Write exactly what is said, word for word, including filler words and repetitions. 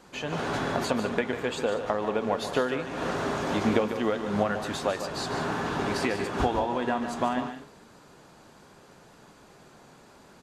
On some of the bigger fish that are a little bit more sturdy, you can go through it in one or two slices. You can see I just pulled all the way down the spine.